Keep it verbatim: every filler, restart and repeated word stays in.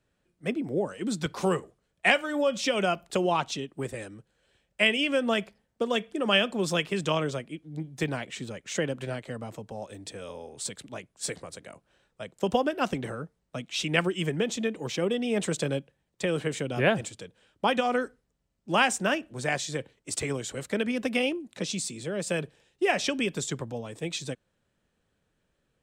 maybe more. It was the crew. Everyone showed up to watch it with him. And even like, but like, you know, my uncle was like, his daughter's like, did not, she's like straight up did not care about football until six, like six months ago. Like football meant nothing to her. Like she never even mentioned it or showed any interest in it. Taylor Swift showed up yeah. interested. My daughter last night was asked, she said, is Taylor Swift going to be at the game? Because she sees her. I said, yeah, she'll be at the Super Bowl, I think. She's like,